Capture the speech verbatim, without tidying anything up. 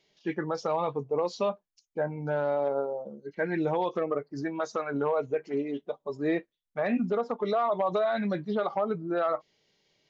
افتكر مثلا وانا في الدراسه كان آه، كان اللي هو كانوا مركزين مثلا اللي هو تذاكر ايه تحفظ ايه، مع ان الدراسه كلها على بعضها يعني ما تجيش على حوالي